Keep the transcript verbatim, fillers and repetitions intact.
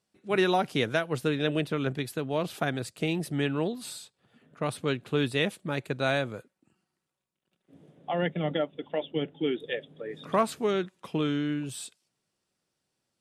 What do you like here? That was the Winter Olympics that was. Famous kings, minerals, crossword clues F. Make a day of it. I reckon I'll go for the crossword clues F, please. Crossword clues